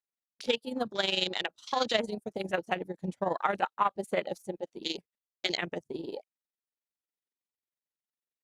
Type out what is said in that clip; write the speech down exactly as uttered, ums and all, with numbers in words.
taking the blame and apologizing for things outside of your control are the opposite of sympathy and empathy.